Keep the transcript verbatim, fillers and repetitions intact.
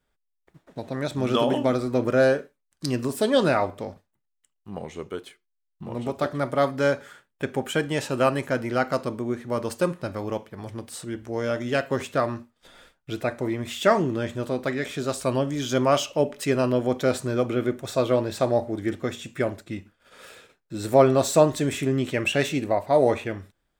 Natomiast może no. to być bardzo dobre, niedocenione auto. Może być. Może no bo być. Tak naprawdę te poprzednie sedany Cadillaca to były chyba dostępne w Europie. Można to sobie było jak, jakoś tam, że tak powiem, ściągnąć. No to tak jak się zastanowisz, że masz opcję na nowoczesny, dobrze wyposażony samochód wielkości piątki z wolnossącym silnikiem sześć i dwa V osiem.